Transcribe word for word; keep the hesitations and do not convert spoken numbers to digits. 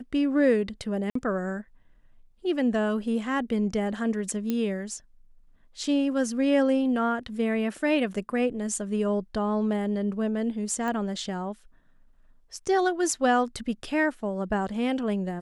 be rude to an emperor, even though he had been dead hundreds of years. She was really not very afraid of the greatness of the old doll men and women who sat on the shelf. Still, it was well to be careful about handling them.